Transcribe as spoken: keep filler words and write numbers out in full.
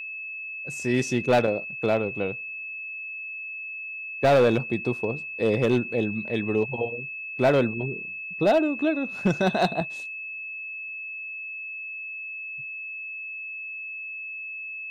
Sí, sí, claro, claro, claro. Claro, de los pitufos. Es el, el, el brujo. Claro, el brujo. Claro, claro.